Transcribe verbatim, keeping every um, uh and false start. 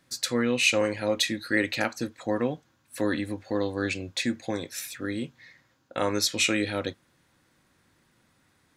Tutorial showing how to create a captive portal for EvoPortal version two point three. Um, this will show you how to